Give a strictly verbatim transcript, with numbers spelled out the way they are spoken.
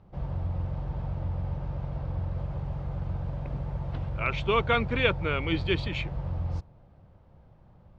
А что конкретно мы здесь ищем?